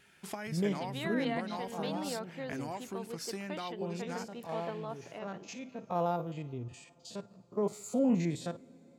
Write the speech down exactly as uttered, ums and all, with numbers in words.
sacrifice and offering and burnt offerings and offering for sin, God will not. A palavra de Deus. Se aprofunde, se